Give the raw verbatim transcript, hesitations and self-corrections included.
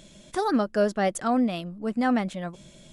Tillamook goes by its own name, with no mention of